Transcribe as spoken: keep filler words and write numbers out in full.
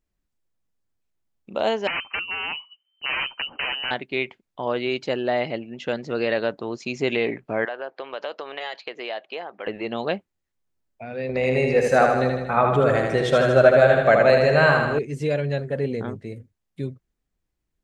बस मार्केट और ये चल रहा है हेल्थ इंश्योरेंस वगैरह का, तो उसी से रिलेटेड पढ़ रहा था। तुम बताओ, तुमने आज कैसे याद किया? बड़े दिन हो गए। अरे नहीं नहीं, जैसे आपने आप जो हेल्थ इंश्योरेंस वगैरह के बारे में पढ़ रहे थे ना, मुझे इसी बारे में जानकारी लेनी हाँ। थी। क्यों?